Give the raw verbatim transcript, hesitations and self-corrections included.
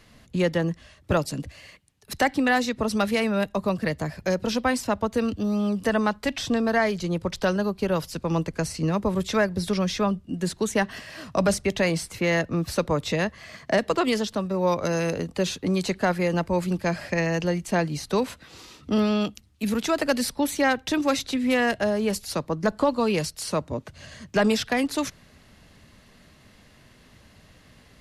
jeden procent. W takim razie porozmawiajmy o konkretach. Proszę Państwa, po tym dramatycznym rajdzie niepoczytalnego kierowcy po Monte Cassino powróciła jakby z dużą siłą dyskusja o bezpieczeństwie w Sopocie. Podobnie zresztą było też nieciekawie na połowinkach dla licealistów. I wróciła taka dyskusja, czym właściwie jest Sopot, dla kogo jest Sopot? Dla mieszkańców